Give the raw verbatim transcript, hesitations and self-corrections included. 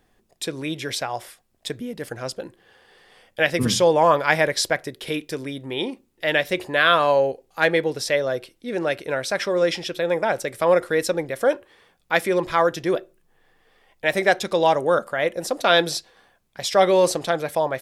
to lead yourself to be a different husband. And I think mm. for so long I had expected Kate to lead me. And I think now I'm able to say, like, even like in our sexual relationships, anything like that, it's like, if I want to create something different, I feel empowered to do it. And I think that took a lot of work, right? And sometimes I struggle, sometimes I fall on my